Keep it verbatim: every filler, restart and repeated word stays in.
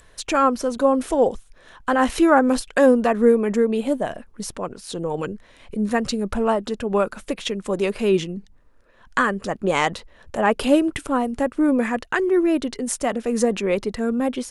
Charms has gone forth, and I fear I must own that rumour drew me hither," responded Sir Norman, inventing a polite little work of fiction for the occasion. "And let me add that I came to find that rumour had underrated instead of exaggerated Her Majesty's